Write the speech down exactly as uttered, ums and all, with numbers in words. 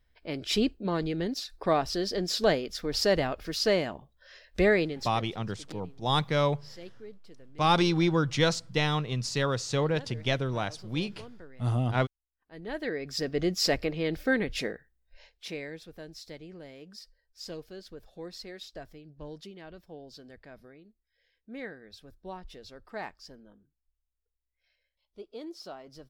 and cheap monuments, crosses, and slates were set out for sale. Bearing Bobby underscore Blanco. Bobby, we were just down in Sarasota Another together last week. Uh-huh. I... Another exhibited secondhand furniture. Chairs with unsteady legs, sofas with horsehair stuffing bulging out of holes in their covering, mirrors with blotches or cracks in them. The insides of